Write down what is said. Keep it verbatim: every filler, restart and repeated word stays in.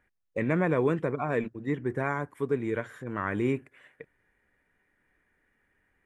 انما لو انت بقى المدير بتاعك فضل يرخم عليك